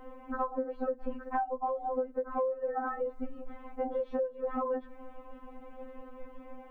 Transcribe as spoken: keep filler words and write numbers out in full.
Now first so takes half of all knowledge, the color their eyes see, and just shows you how much